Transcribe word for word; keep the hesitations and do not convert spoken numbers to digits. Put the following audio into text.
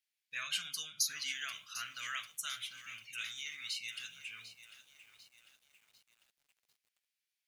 辽圣宗随即让韩德让暂时顶替了耶律斜轸的职务。